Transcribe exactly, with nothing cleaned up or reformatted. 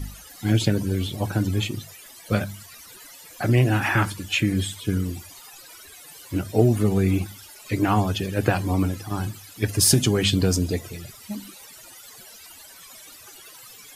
I understand that there's all kinds of issues, but I may not have to choose to, you know, overly acknowledge it at that moment in time if the situation doesn't dictate it. Yep.